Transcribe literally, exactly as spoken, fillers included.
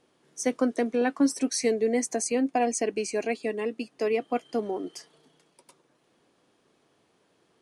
Se contempla la construcción de una estación para el servicio regional Victoria-Puerto Montt.